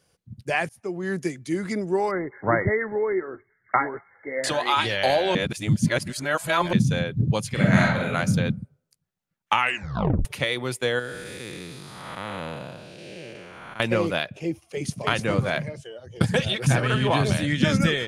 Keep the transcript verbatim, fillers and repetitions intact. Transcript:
That's the weird thing. Duke and Roy, right. Hey, Roy are, are scary. So I, yeah. all of these guys in their family said, "What's going to happen?" And I said, "I Kay was there. I know Kay, that. Kay face I know that. Okay, you can say whatever you want. You just, you just did.